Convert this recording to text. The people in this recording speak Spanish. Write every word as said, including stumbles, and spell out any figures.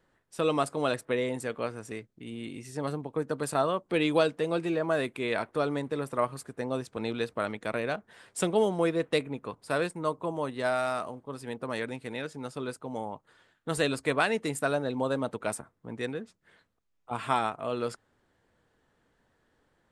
Solo más como la experiencia o cosas así. Y, y sí se me hace un poquito pesado, pero igual tengo el dilema de que actualmente los trabajos que tengo disponibles para mi carrera son como muy de técnico, ¿sabes? No como ya un conocimiento mayor de ingeniero, sino solo es como, no sé, los que van y te instalan el módem a tu casa, ¿me entiendes? Ajá, o los